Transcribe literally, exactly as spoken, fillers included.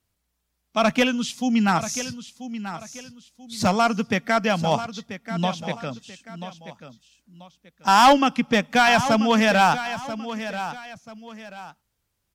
para que ele nos fulminasse. Para que ele nos fulminasse. Para que ele nos fulminasse. O salário do pecado é a morte. Nós pecamos. Nós pecamos. A alma que pecar, essa morrerá. Essa morrerá.